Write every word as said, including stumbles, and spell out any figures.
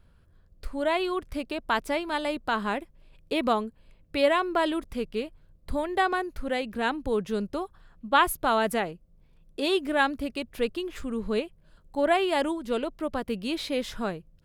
থুরাইয়ুর থেকে পাচাইমালাই পাহাড় এবং পেরাম্বালুর থেকে থোন্ডামান্থুরাই গ্রাম পর্যন্ত বাস পাওয়া যায়, এই গ্রাম থেকে ট্রেকিং শুরু হয়ে কোরাইয়ারু জলপ্রপাতে গিয়ে শেষ হয়।